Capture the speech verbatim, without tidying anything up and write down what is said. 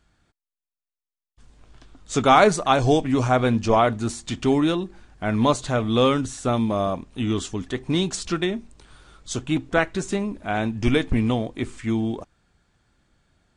So guys, I hope you have enjoyed this tutorial and must have learned some uh, useful techniques today. So keep practicing and do let me know if you